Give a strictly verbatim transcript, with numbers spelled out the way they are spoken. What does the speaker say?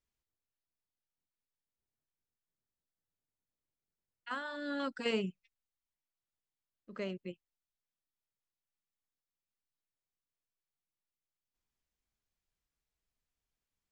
Ah, ok. Ok, ok.